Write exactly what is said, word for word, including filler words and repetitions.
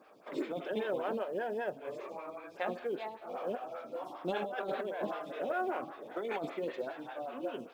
Not any, why not? Yeah, yeah. Sounds good. Yeah. Yeah. No, no, no, no. Green one's good, yeah. Mm.